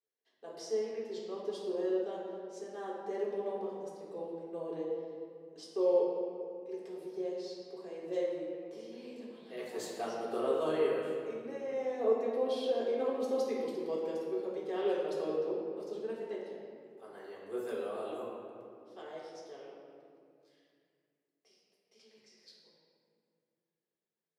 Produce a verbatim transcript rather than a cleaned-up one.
Να ψέχνει τις νότες του έρωτα σε ένα ατέρμονο μαγναστρικό μινόρε, στο Λικαβιές που χαϊδεύει. Τι λέει ρε μαλάκα. Έκθεση κάνουμε τώρα εδώ ή όχι. Είναι ο τύπος, είναι ο γνωστός τύπος του podcast που είχα πει κι άλλο γνωστό του. Αυτός γράφει τέτοια. Παναγία μου, δεν θέλω άλλο. Θα έχεις κι άλλο.